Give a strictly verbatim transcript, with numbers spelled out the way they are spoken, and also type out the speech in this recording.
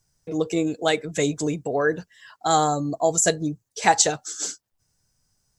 looking like vaguely bored. Um, all of a sudden you catch a